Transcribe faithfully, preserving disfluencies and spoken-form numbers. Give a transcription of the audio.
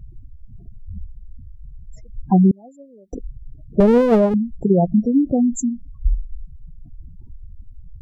А меня зовут Леон. Приятно познакомиться.